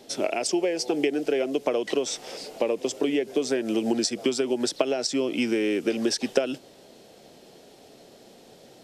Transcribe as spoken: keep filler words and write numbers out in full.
A su vez también entregando para otros, para otros proyectos en los municipios de Gómez Palacio y de, del Mezquital.